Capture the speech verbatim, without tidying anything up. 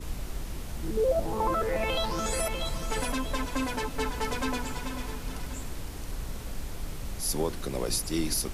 Сводка новостей с